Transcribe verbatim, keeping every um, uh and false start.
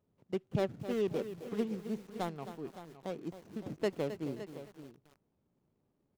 The cafe that brings this kind of food. Like it's hipster cafe.